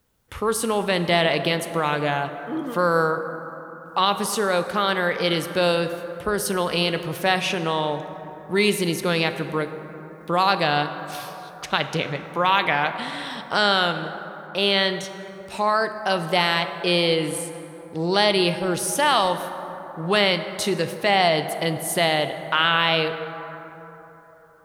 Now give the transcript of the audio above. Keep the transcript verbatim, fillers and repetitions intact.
personal vendetta against Braga. Mm-hmm. For Officer O'Connor, it is both personal and a professional reason he's going after Bra- Braga. God damn it, Braga. Um, and part of that is Letty herself went to the feds and said, I